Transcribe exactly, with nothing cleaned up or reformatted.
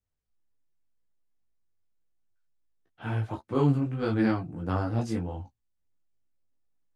아, 박보영 정도면 그냥 무난하지 뭐.